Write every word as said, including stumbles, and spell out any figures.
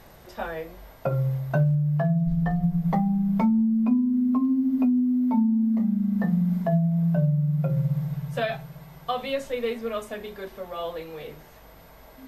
tone. So obviously these would also be good for rolling with.